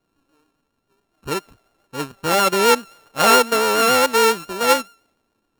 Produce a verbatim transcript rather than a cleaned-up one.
Pick is brought in, and the run is late.